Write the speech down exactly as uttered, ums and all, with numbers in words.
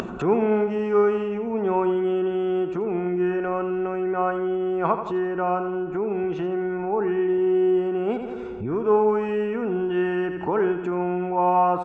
중기의 운요잉이니 중기는 의망이 합실한 중심 원리이니 유도의 윤집 걸중과